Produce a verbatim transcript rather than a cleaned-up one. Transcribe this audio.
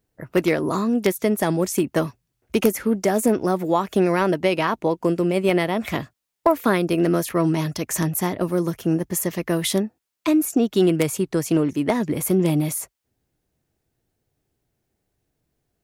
with your long-distance amorcito. Because who doesn't love walking around the Big Apple con tu media naranja? Or finding the most romantic sunset overlooking the Pacific Ocean? And sneaking in besitos inolvidables in Venice.